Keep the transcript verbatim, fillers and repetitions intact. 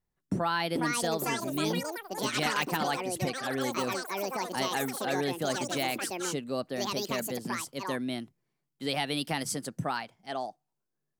pride in pride themselves as men. The Jag I kind of like this pick. I really do. I really feel like the Jags should go up there and take care of business if they're men. Do they have any kind of sense of pride at all?